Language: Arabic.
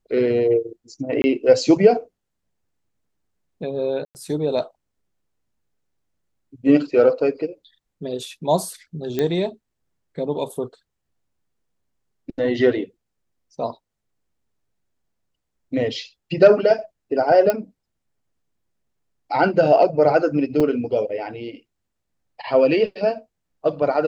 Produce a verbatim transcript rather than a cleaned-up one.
آه، اسمها ايه؟ اثيوبيا. آه، اثيوبيا لا. اديني اختيارات طيب كده. ماشي، مصر، نيجيريا، جنوب افريقيا. نيجيريا. صح. ماشي. في دولة في العالم عندها أكبر عدد من الدول المجاورة، يعني حواليها أكبر عدد